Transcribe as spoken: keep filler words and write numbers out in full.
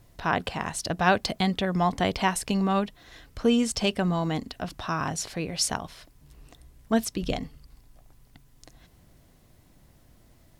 podcast about to enter multitasking mode, please take a moment of pause for yourself. Let's begin.